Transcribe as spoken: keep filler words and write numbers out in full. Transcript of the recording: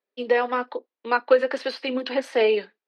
Ainda é uma co uma coisa que as pessoas têm muito receio.